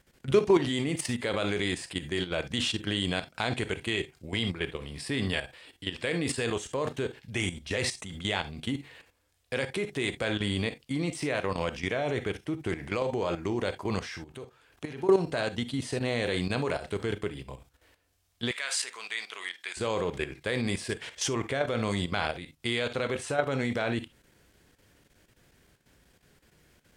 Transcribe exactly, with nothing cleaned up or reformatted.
Dopo gli inizi cavallereschi della disciplina, anche perché Wimbledon insegna il tennis è lo sport dei gesti bianchi, racchette e palline iniziarono a girare per tutto il globo allora conosciuto per volontà di chi se ne era innamorato per primo. Le casse con dentro il tesoro del tennis solcavano i mari e attraversavano i vali